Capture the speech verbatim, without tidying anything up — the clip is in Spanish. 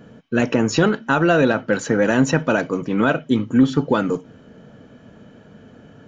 La canción habla de la perseverancia para continuar incluso cuando